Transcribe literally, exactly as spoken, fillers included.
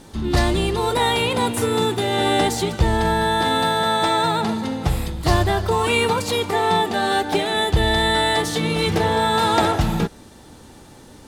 何もない夏でした。ただ恋をしただけでした。